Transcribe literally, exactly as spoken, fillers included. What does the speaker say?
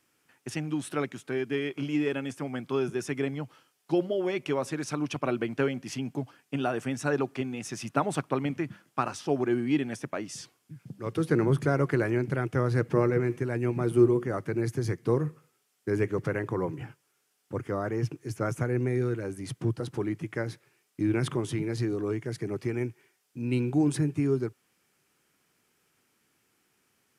esa industria a la que usted de, lidera en este momento desde ese gremio, ¿cómo ve que va a ser esa lucha para el veinte veinticinco en la defensa de lo que necesitamos actualmente para sobrevivir en este país? Nosotros tenemos claro que el año entrante va a ser probablemente el año más duro que va a tener este sector desde que opera en Colombia, porque va a, va a estar en medio de las disputas políticas y de unas consignas ideológicas que no tienen ningún sentido desde el